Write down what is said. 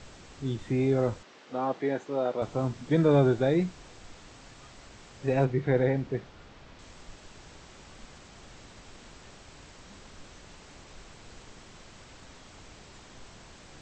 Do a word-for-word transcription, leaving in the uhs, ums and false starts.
Y sí, bro. No, tienes toda la razón. Viéndolo desde ahí, ya es diferente.